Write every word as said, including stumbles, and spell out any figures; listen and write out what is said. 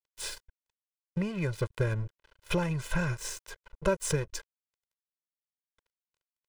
Millions of them, flying fast. That's it.